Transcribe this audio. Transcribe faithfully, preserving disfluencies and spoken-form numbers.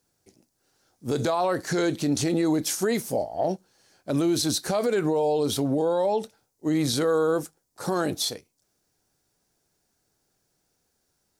The dollar could continue its free fall and lose its coveted role as a world reserve currency.